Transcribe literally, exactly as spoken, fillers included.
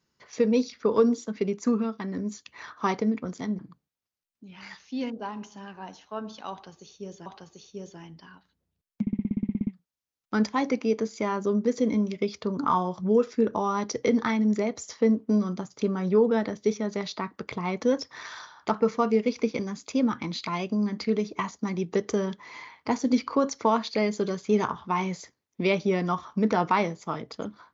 für mich, für uns und für die Zuhörer nimmst, heute mit uns enden. Ja, vielen Dank, Sarah. Ich freue mich auch, dass ich hier, auch, dass ich hier sein darf. Und heute geht es ja so ein bisschen in die Richtung auch Wohlfühlort in einem selbst finden und das Thema Yoga, das dich ja sehr stark begleitet. Doch bevor wir richtig in das Thema einsteigen, natürlich erstmal die Bitte, dass du dich kurz vorstellst, sodass jeder auch weiß, wer hier noch mit dabei ist heute.